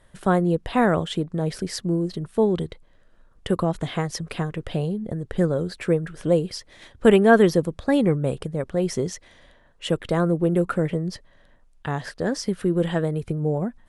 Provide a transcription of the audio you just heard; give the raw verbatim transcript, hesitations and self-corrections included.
find the apparel she had nicely smoothed and folded, took off the handsome counterpane and the pillows trimmed with lace, putting others of a plainer make in their places, shook down the window curtains, asked us if we would have anything more,